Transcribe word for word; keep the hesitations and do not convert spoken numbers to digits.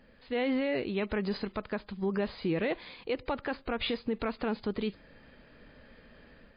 связи, я продюсер подкастов «Благосферы». Это подкаст про общественное пространство третьего.